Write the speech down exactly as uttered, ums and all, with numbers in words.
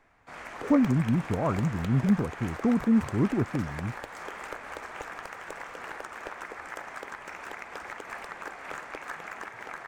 欢迎与九二零影音工作室沟通合作事宜。